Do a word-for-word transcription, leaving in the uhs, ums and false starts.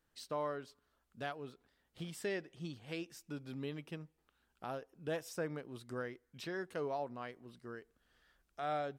stars. That was he said he hates the Dominican. Uh, that segment was great. Jericho all night was great. Uh,